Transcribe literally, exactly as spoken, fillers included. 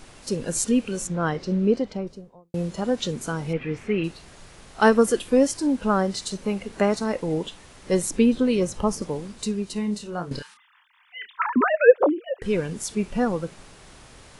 A sleepless night and meditating on the intelligence I had received, I was at first inclined to think that I ought, as speedily as possible, to return to London. Appearance repel the